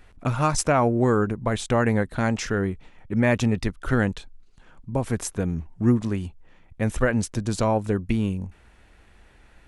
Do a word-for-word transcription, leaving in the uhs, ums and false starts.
A hostile word, by starting a contrary, imaginative current, buffets them rudely and threatens to dissolve their being.